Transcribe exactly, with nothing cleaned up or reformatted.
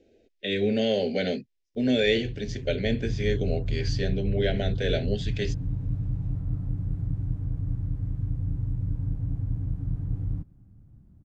Eh, uno, bueno, uno de ellos principalmente sigue como que siendo muy amante de la música y